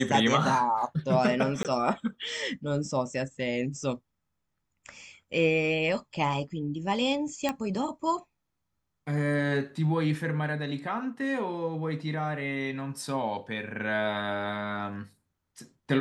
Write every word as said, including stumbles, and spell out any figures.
di Esatto, prima. esatto, e non so, non so se ha senso. E, ok, quindi Valencia, poi dopo? Eh, ti vuoi fermare ad Alicante o vuoi tirare, non so, per... eh, te